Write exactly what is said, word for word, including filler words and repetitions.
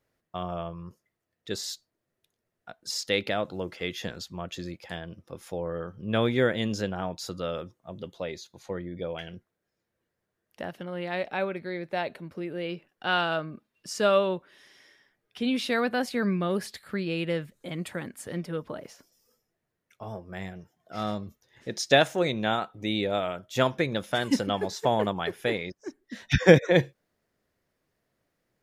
um, just stake out the location as much as you can before, know your ins and outs of the of the place before you go in. Definitely. I, I would agree with that completely. Um, so can you share with us your most creative entrance into a place? Oh man. Um, it's definitely not the uh, jumping the fence and almost falling on my face.